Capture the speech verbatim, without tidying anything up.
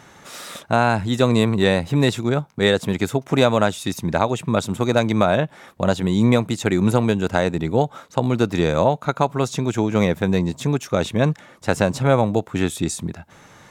아, 이정님, 예, 힘내시고요. 매일 아침 이렇게 속풀이 한번 하실 수 있습니다. 하고 싶은 말씀, 소개 담긴 말, 원하시면 익명, 삐처리, 음성 변조 다 해드리고 선물도 드려요. 카카오 플러스 친구 조우종의 에프엠 댕진 친구 추가하시면 자세한 참여 방법 보실 수 있습니다.